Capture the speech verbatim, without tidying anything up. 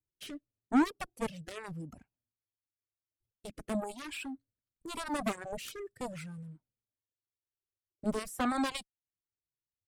не подтверждала выбор. И потому Яша не ревновала мужчин к их женам. Да и в самом